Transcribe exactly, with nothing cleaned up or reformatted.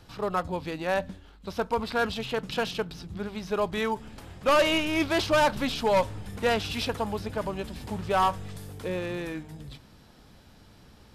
fro na głowie, nie? To sobie pomyślałem, że się przeszczep z brwi zrobił. No i, i wyszło jak wyszło. Nie, ściszę tą muzykę, bo mnie to wkurwia. Yy,